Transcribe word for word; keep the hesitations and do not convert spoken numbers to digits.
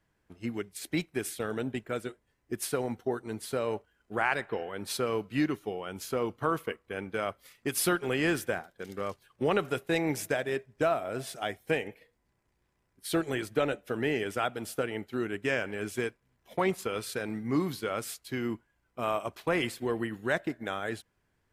He would speak this sermon because it, it's so important and so radical and so beautiful and so perfect, and uh, it certainly is that. And uh, one of the things that it does, I think, it certainly has done it for me as I've been studying through it again, is it points us and moves us to uh, a place where we recognize